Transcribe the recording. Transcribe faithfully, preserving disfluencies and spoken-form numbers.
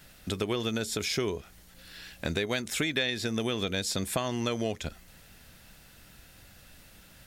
to the wilderness of Shur. And they went three days in the wilderness and found no water.